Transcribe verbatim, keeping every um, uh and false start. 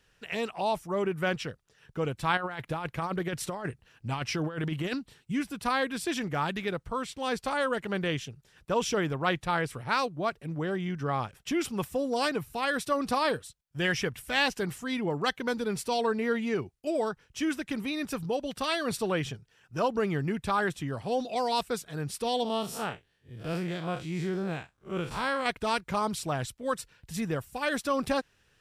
and off-road adventure. Go to Tire Rack dot com to get started. Not sure where to begin? Use the Tire Decision Guide to get a personalized tire recommendation. They'll show you the right tires for how, what, and where you drive. Choose from the full line of Firestone tires. They're shipped fast and free to a recommended installer near you. Or choose the convenience of mobile tire installation. They'll bring your new tires to your home or office and install them on site. It doesn't get much easier than that. Go to Tire Rack dot com slash sports to see their Firestone test.